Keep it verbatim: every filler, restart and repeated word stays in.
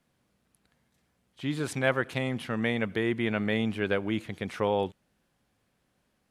Jesus never came to remain a baby in a manger that we can control.